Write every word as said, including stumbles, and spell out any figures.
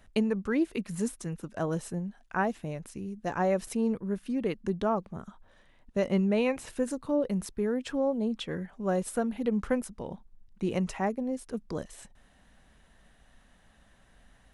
In the brief existence of Ellison, I fancy that I have seen refuted the dogma that in man's physical and spiritual nature lies some hidden principle, the antagonist of bliss.